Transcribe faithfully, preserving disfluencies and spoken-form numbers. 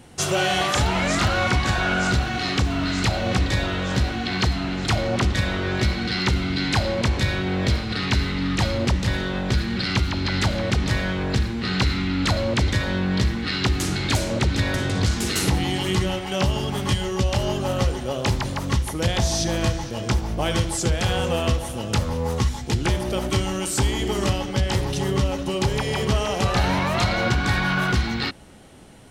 By the telephone, lift up the receiver, I'll make you a believer.